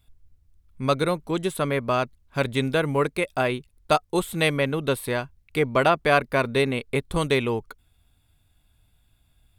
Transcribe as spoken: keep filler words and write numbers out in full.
ਮਗਰੋਂ ਕੁਝ ਸਮੇਂ ਬਾਅਦ ਹਰਜਿੰਦਰ ਮੁੜ ਕੇ ਆਈ ਤਾਂ ਉਸ ਨੇ ਮੈਨੂੰ ਦੱਸਿਆ ਕਿ ਬੜਾ ਪਿਆਰ ਕਰਦੇ ਨੇ ਇੱਥੋਂ ਦੇ ਲੋਕ.